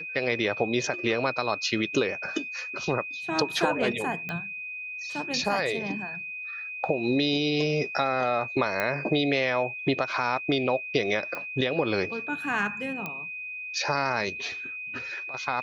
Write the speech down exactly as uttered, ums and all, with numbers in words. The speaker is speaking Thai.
ยังไงดีอะผมมีสัตว์เลี้ยงมาตลอดชีวิตเลยอะแบบทุกช่วงอายุชอบเลี้ยงสัตว์เนาะชอบเลี้ยงสัตว์ใช่ไหมคะผมมีอ่าหมามีแมวมีปลาคาร์ฟมีนกอย่างเงี้ยเลี้ยงหมดเลยโอ้ยปลาคาร์ฟด้วยเหรอใช่ปลาคาร์ฟ